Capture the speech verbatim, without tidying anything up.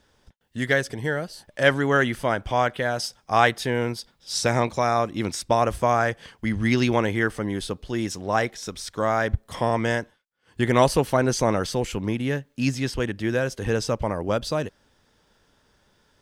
You guys can hear us everywhere you find podcasts, iTunes, SoundCloud, even Spotify. We really want to hear from you, so please like, subscribe, comment. You can also find us on our social media. Easiest way to do that is to hit us up on our website.